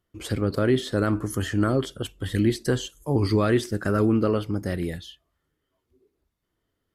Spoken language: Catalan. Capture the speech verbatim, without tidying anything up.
Els observatoris seran professionals, especialistes o usuaris de cada un de les matèries.